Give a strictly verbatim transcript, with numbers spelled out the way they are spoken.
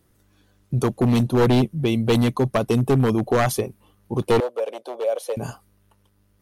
Dokumentu hori behin-behineko patente modukoa zen, urtero berritu behar zena.